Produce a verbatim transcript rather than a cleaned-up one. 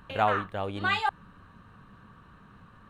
เราเรายิน